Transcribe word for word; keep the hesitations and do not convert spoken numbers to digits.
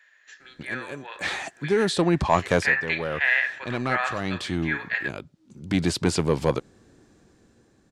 and media and world, we there are so many podcasts out can there take where, hair, and I'm not photographs, trying the to video, and uh, be dismissive of other